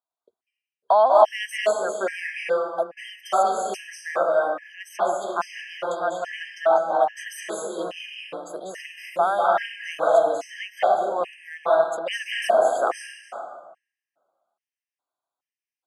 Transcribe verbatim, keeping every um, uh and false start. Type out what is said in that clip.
All of the